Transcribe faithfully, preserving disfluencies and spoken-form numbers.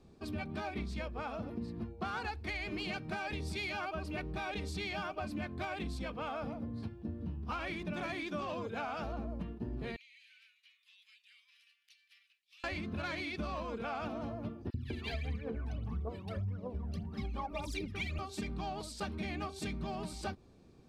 Me acariciabas, ¿para qué me acariciabas? Me acariciabas, me acariciabas. Ay, traidora, ay, traidora. No sé, no sé cosa, que no sé cosa.